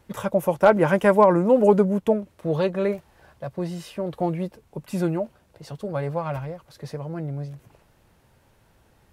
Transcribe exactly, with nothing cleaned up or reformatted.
ultra confortable. Il n'y a rien qu'à voir le nombre de boutons pour régler la position de conduite aux petits oignons. Et surtout, on va aller voir à l'arrière parce que c'est vraiment une limousine.